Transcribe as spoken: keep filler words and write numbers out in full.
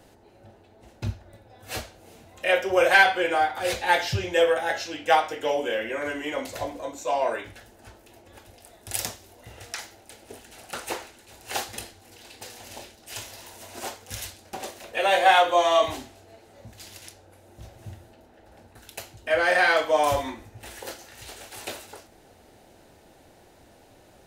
After what happened, I, I actually never actually got to go there. You know what I mean? I'm, I'm, I'm sorry. And I have, um, and I have, um,